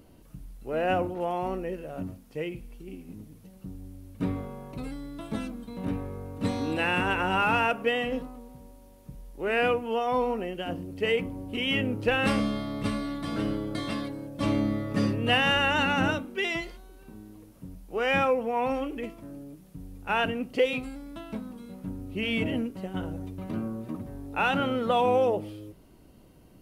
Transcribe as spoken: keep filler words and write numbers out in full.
Well, wanted I take it. Now I've been well wanted I take it in time. Now I've been well wanted I didn't take heed in time. I done lost